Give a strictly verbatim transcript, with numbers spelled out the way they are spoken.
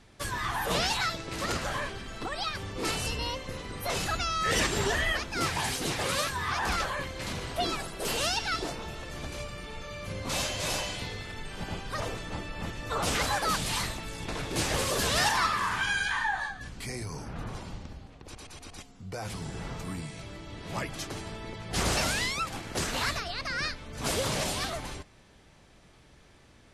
K O. Battle three. Fight.